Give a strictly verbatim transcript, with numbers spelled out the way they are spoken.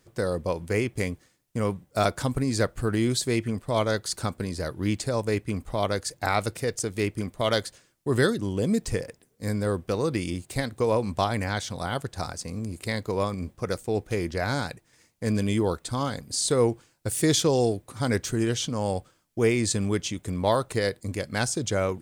there about vaping. You know, uh, companies that produce vaping products, companies that retail vaping products, advocates of vaping products, were very limited in their ability. You can't go out and buy national advertising. You can't go out and put a full page ad in the New York Times. So official kind of traditional ways in which you can market and get message out